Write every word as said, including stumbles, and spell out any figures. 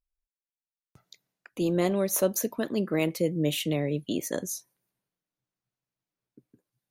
The men were subsequently granted missionary visas.